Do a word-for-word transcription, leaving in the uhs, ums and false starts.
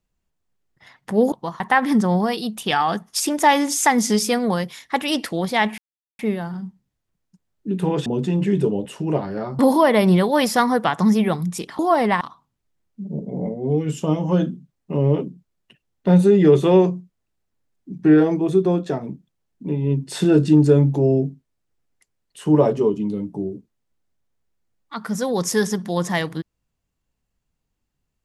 不会吧？大便怎么会一条？青菜是膳食纤维，它就一坨下去啊。一坨什么进去怎么出来呀？不会嘞，你的胃酸会把东西溶解。不会啦，哦，酸会，呃，但是有时候别人不是都讲，你吃了金针菇出来就有金针菇。啊，可是我吃的是菠菜，又不是。